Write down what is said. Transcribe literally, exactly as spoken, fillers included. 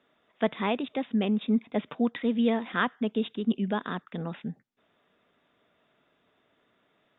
verteidigt das Männchen das Brutrevier hartnäckig gegenüber Artgenossen.